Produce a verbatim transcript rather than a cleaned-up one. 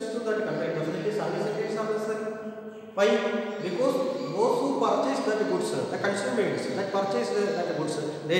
to that company, definitely service rates are necessary. Why? Because those who purchase that goods, the consumers that purchase that goods, they